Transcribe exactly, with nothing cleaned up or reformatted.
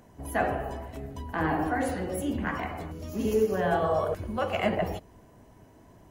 So, uh, first with the seed packet, we will look at a few